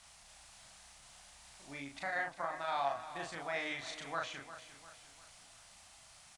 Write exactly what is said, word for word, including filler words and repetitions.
We turn from our busy ways to worship